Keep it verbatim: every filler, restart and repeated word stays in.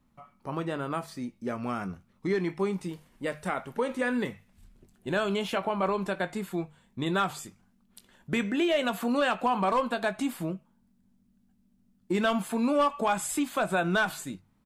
pamoja na nafsi ya mwana. Hiyo ni pointi ya tatu. Pointi ya nne inayoonyesha kwamba Roho Mtakatifu ni nafsi. Biblia inafunua ya kwamba Roho Mtakatifu inamfunua kwa sifa za nafsi.